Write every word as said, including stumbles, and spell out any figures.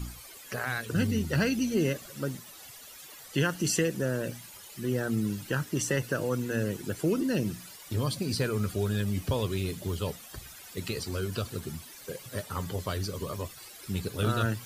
هيدي هيدي je har de sett the you have to set it on the, the phone then. You must need to set it on the phone, and then when you pull away it goes up, it gets louder, like it, it amplifies it or whatever to make it louder. Aye.